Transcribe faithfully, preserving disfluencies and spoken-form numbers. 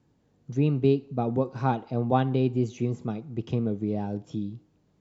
dream big but work hard and one day these dreams might became a reality